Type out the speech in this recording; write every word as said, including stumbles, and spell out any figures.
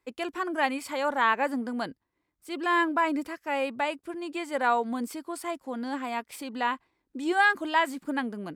Cycle फानग्रानि सायाव रागा जोंदोंमोन, जेब्ला आं बायनो थाखाय बाइकफोरनि गेजेराव मोनसेखौ सायख'नो हायाखिसैब्ला बियो आंखौ लाजि फोनांदोंमोन!